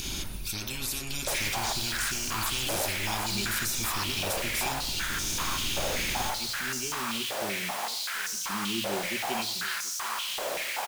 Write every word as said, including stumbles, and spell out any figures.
Radiosender, Körperselection und Fernsehsender wurden auf das Verfahren aufgeklärt. It's really not, uh, it's really disconnected.